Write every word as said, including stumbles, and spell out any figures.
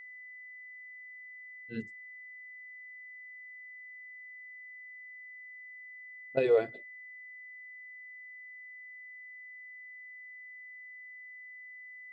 مم. ايوه أيوة.